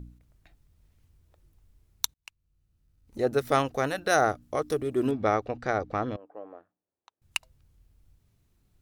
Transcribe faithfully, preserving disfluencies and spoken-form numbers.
Yɛde fankwane da ɔtɔdodo no baako ka Kwame Nkrumah.